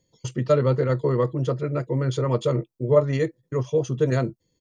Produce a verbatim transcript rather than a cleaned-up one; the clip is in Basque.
ospitale baterako ebakuntza trenak omen zeramatzan guardiek tiro jo zutenean.